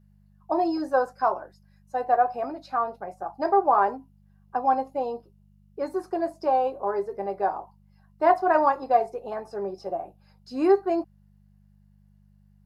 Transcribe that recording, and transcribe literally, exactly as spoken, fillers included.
Only use those colors. So I thought, okay, I'm going to challenge myself. Number one, I want to think, is this going to stay or is it going to go? That's what I want you guys to answer me today. Do you think